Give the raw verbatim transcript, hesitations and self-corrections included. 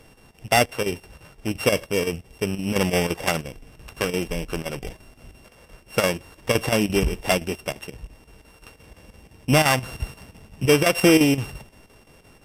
In that case, you check the, the minimal requirement for is incrementable. So that's how you do it with Tag Dispatcher. Now, there's actually